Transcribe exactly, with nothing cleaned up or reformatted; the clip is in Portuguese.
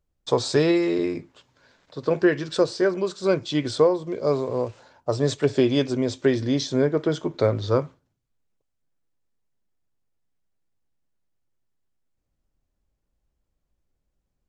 Só sei. Tô tão perdido que só sei as músicas antigas, só as, as, as minhas preferidas, as minhas playlists, né, que eu tô escutando, sabe?